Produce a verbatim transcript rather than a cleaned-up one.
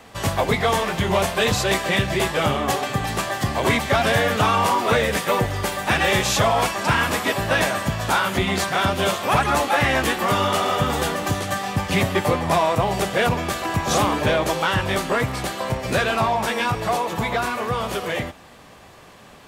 Are we gonna do what they say can't be done? We've got a long way to go and a short time to get there. I'm eastbound, just watch no bandit run. Keep your foot hard on the pedal, son, never mind them brakes. Let it all hang out, cause we got a run to make.